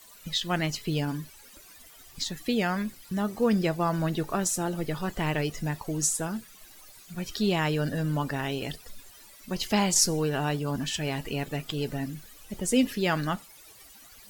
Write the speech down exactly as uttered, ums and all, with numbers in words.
és van egy fiam. És a fiamnak gondja van mondjuk azzal, hogy a határait meghúzza, vagy kiálljon önmagáért, vagy felszólaljon a saját érdekében. Hát az én fiamnak